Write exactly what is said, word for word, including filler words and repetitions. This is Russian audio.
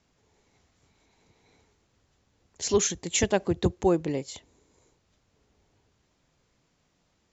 слушай ты че такой тупой блядь